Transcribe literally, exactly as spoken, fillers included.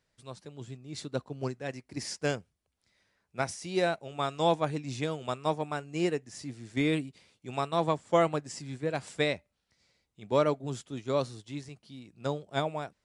nós temos o início da comunidade cristã. Nascia uma nova religião, uma nova maneira de se viver e uma nova forma de se viver a fé. Embora alguns estudiosos dizem que não é uma